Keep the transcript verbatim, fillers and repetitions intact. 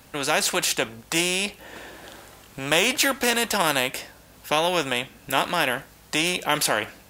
was I switched to D, major pentatonic, follow with me, not minor, D, I'm sorry,